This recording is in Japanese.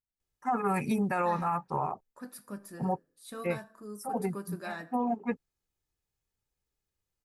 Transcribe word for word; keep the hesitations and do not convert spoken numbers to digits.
多分いいんだろうはい。なとはコツコ思っツ、少て、額コツそうですね。コツが、小学